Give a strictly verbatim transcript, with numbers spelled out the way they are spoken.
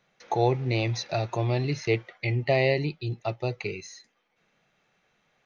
Code names are commonly set entirely in uppercase.